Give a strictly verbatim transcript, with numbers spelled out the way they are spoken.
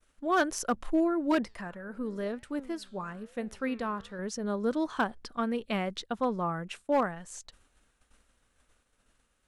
Once a poor woodcutter who lived with his wife and three daughters in a little hut on the edge of a large forest.